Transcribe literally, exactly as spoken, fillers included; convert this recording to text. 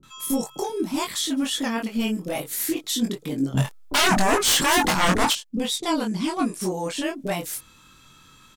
Voorkom hersenbeschadiging bij fietsende kinderen. Ouders, schoonouders, bestel een helm voor ze bij